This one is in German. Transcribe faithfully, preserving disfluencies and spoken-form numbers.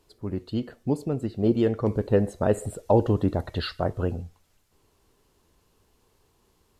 Politik muss man sich Medienkompetenz meistens autodidaktisch beibringen.